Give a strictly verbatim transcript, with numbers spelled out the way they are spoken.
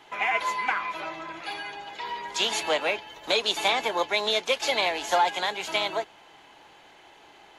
Cat's mouth. Gee, Squidward, maybe Santa will bring me a dictionary so I can understand what...